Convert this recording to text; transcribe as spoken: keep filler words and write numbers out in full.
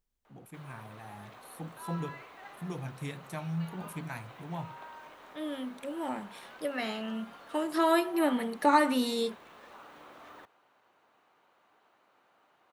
Bộ phim hài là không không được không được hoàn thiện trong cái bộ phim này đúng không? Ừ, đúng rồi. Nhưng mà không thôi, nhưng mà mình coi vì